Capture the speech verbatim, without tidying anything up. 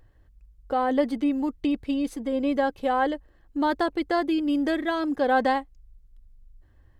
College दी मुट्टी fees देने दा ख्याल माता पिता दी नींदर र्हाम करा दा ऐ।